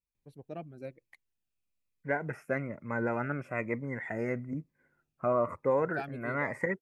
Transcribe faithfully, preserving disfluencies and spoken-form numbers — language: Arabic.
بس مختارها بمزاجك. لا بس ثانية، ما لو انا مش عاجبني الحياة دي هختار ان تعمل ايه انا بقى؟ اسافر.